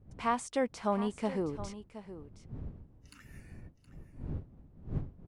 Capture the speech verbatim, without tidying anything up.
Pastor Tony Cahoot.